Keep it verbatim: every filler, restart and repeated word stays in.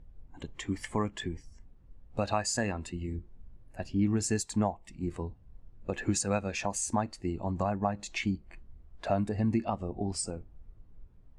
and a tooth for a tooth. But I say unto you, that ye resist not evil, but whosoever shall smite thee on thy right cheek, turn to him the other also.